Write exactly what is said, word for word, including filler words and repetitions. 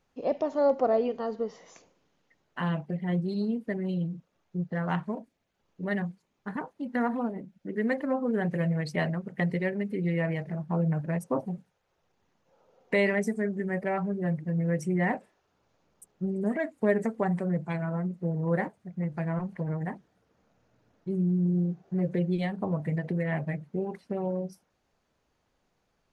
He pasado por ahí unas veces. Ah, pues allí fue mi, mi trabajo. Bueno, ajá, mi trabajo, de- mi primer trabajo durante la universidad, ¿no? Porque anteriormente yo ya había trabajado en otras cosas, pero ese fue mi primer trabajo durante la universidad. No recuerdo cuánto me pagaban por hora, me pagaban por hora, y me pedían como que no tuviera recursos,